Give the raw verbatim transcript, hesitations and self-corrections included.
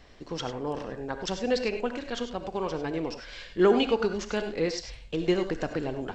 al honor, en acusaciones que en cualquier caso tampoco nos engañemos, lo único que buscan es el dedo que tape la luna.